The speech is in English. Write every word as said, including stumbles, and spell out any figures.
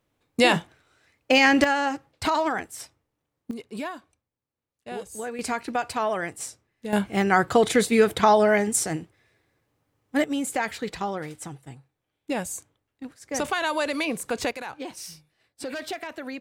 Yeah. And uh, tolerance. Yeah. Yes. Well, we talked about tolerance. Yeah. And our culture's view of tolerance and what it means to actually tolerate something. Yes. It was good. So find out what it means. Go check it out. Yes. So go check out the replay.